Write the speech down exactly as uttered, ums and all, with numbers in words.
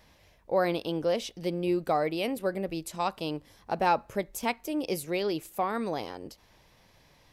or in English, The New Guardians. We're going to be talking about protecting Israeli farmland.